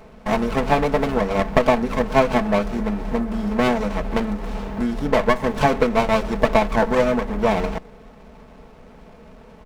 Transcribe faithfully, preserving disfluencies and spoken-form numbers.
อันนี้คนไข้ไม่ต้องเป็นห่วงครับเพราะตอนที่คนไข้ทำแล้วคือมันมันดีมากเลยครับมันดีที่แบบว่าคนไข้เป็นอะไรคือประกัน cover ให้หมดทุกอย่างเลยครับ